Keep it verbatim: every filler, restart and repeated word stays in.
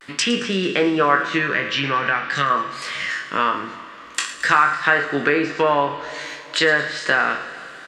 T T N E R two at gmail dot com. Um, Cox High School Baseball, just uh,